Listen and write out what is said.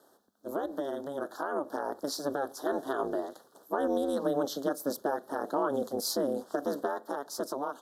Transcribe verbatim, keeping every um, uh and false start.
The red bag being a Chiropack, this is about a ten pound bag. Right immediately when she gets this backpack on, you can see that this backpack sits a lot